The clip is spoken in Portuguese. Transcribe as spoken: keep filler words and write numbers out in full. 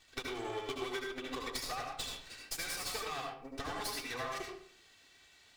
pelo, pelo governo Milinkovic-Savic, sensacional. Então, assim, eu acho